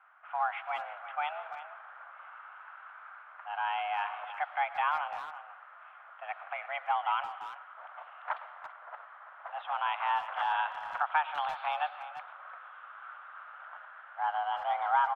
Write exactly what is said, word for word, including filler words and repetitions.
for Schwinn Twin that I uh, stripped right down and did a complete rebuild on. This one I had uh, professionally painted rather than doing a rattle